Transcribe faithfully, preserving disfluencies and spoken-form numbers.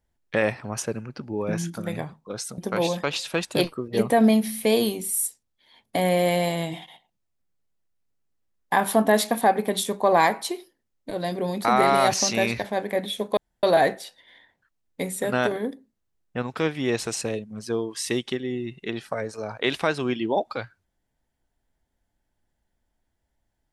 É, é uma série muito boa essa Muito também. legal. Gosto. Muito Faz, boa. faz, faz tempo Ele, que eu vi ele ela. também fez é, A Fantástica Fábrica de Chocolate. Eu lembro muito dele em Ah, A sim. Fantástica Fábrica de Chocolate. Esse Na, ator. eu nunca vi essa série, mas eu sei que ele, ele faz lá. Ele faz o Willy Wonka?